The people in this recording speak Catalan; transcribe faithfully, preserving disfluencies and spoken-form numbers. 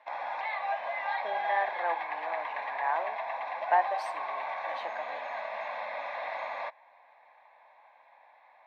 Una reunió general va decidir l'aixecament.